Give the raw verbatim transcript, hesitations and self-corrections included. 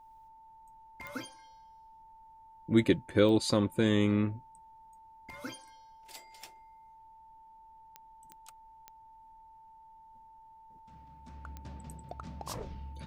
We could pill something.